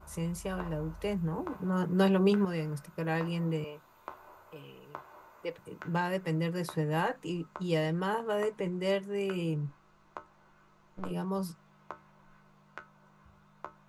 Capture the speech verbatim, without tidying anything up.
adolescencia o la adultez, ¿no? No, no es lo mismo diagnosticar a alguien de, eh, de- va a depender de su edad y, y además va a depender de, digamos,